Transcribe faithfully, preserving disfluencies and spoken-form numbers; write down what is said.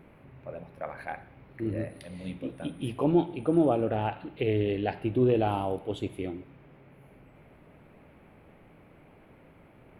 podemos trabajar. Uh-huh. es, es muy importante. ¿Y, y, cómo, y cómo valora eh, la actitud de la oposición?